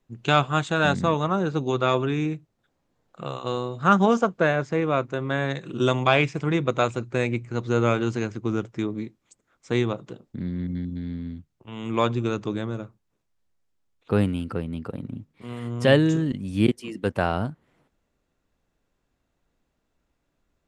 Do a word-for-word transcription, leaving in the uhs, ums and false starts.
क्या, हाँ शायद ऐसा हम्म। होगा ना, जैसे गोदावरी। आ, हाँ हो सकता है, सही बात है। मैं लंबाई से थोड़ी बता सकते हैं कि सबसे ज्यादा राज्यों से कैसे गुजरती होगी। सही बात है। हम्म, लॉजिक गलत हो गया मेरा। कोई नहीं, कोई नहीं, कोई नहीं। हम्म, चल, च- ये चीज़ बता।